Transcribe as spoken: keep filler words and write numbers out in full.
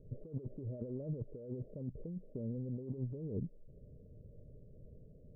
said that she had a love affair with some princeling in the native village.